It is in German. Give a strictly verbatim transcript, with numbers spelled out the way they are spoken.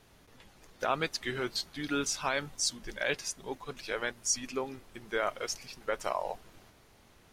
Damit gehört Düdelsheim zu den ältesten urkundlich erwähnten Siedlungen in der östlichen Wetterau.